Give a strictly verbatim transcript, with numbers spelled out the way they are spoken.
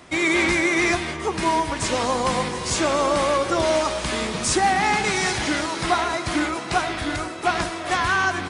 몸을 젖혀도 이제는 goodbye goodbye goodbye 나를